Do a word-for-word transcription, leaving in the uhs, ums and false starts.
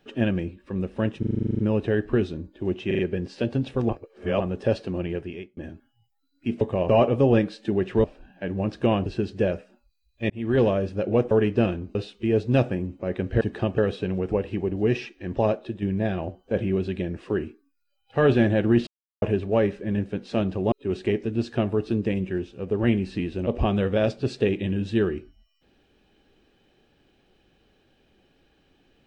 enemy from the French military prison to which he had been sentenced for life on the testimony of the ape men. He thought of the lengths to which Rokoff had once gone since his death, and he realized that what he had already done must be as nothing by compar- to comparison with what he would wish and plot to do now that he was again free. Tarzan had recently brought his wife and infant son to London to escape the discomforts and dangers of the rainy season upon their vast estate in Uziri.